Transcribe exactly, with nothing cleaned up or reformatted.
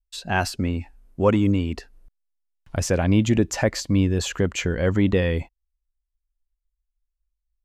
asked me, "What do you need?" I said, "I need you to text me this scripture every day